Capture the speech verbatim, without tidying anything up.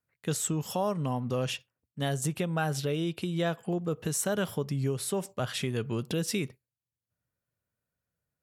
که سوخار نام داشت نزدیک مزرعه‌ای که یعقوب به پسر خود یوسف بخشیده بود رسید.